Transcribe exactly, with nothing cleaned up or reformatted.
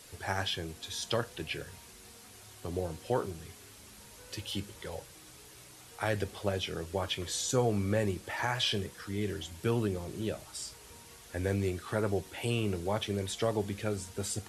compassion to start the journey, but more importantly, to keep it going. I had the pleasure of watching so many passionate creators building on E O S, and then the incredible pain of watching them struggle because the support